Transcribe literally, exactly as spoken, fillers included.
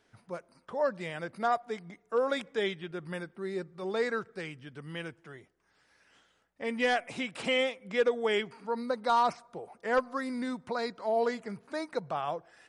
But toward the end, it's not the early stage of the ministry, it's the later stage of the ministry. And yet he can't get away from the gospel. Every new place, all he can think about